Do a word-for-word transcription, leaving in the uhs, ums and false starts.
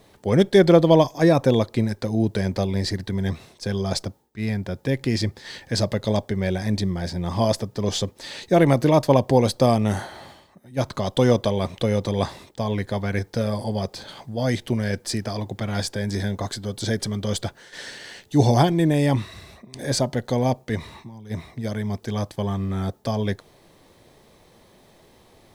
voi nyt tietyllä tavalla ajatellakin, että uuteen talliin siirtyminen sellaista pientä tekisi. Esa-Pekka Lappi meillä ensimmäisenä haastattelussa. Jari-Matti Latvala puolestaan jatkaa Toyotalla. Toyotalla tallikaverit ovat vaihtuneet siitä alkuperäisestä ensin kaksituhattaseitsemäntoista Juho Hänninen ja Esa-Pekka Lappi oli Jari-Matti Latvalan talli